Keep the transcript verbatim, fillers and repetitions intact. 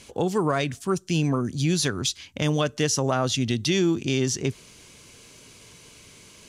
override for Themer users. And what this allows you to do is if